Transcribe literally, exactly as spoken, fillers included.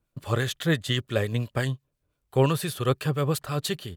ଫରେଷ୍ଟ୍‌ରେ jeep lining ପାଇଁ କୌଣସି ସୁରକ୍ଷା ବ୍ୟବସ୍ଥା ଅଛି କି?